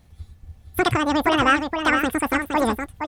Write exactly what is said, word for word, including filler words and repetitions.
cent quatre-vingt-dix rue Paulin Navarre, quarante-cinq cent soixante, Olivet.